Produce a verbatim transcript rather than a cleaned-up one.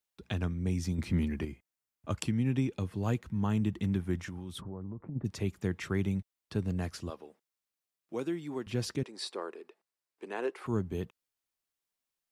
an amazing community. A community of like-minded individuals who are looking to take their trading to the next level. Whether you are just getting started, been at it for a bit,